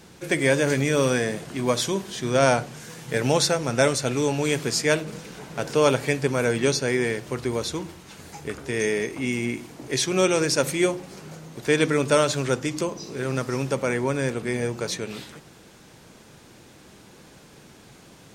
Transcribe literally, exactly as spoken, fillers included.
Que hayas venido de Iguazú, ciudad hermosa, mandar un saludo muy especial a toda la gente maravillosa ahí de Puerto Iguazú. Este, y es uno de los desafíos, ustedes le preguntaron hace un ratito, era una pregunta para Ivonne de lo que es educación.